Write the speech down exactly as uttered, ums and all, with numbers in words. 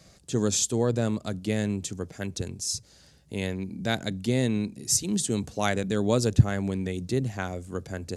to restore them again to repentance. And that, again, seems to imply that there was a time when they did have repentance.